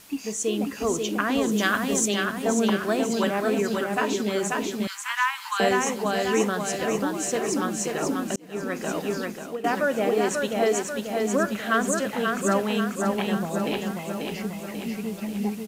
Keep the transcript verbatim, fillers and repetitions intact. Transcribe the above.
the same coach. I am not the same fill in the blank, whatever your profession is, that I was three months ago, six months ago, a year ago, whatever that is, because we're constantly growing, growing, growing.